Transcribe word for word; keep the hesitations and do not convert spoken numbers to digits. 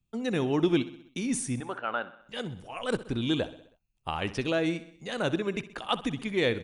അങ്ങനെ ഒടുവിൽ ഈ സിനിമ കാണാൻ ഞാൻ വളരെ ത്രില്ലിലാണ്. ആഴ്ചകളായി ഞാൻ അതിനുവേണ്ടി കാത്തിരിക്കുകയായിരുന്നു.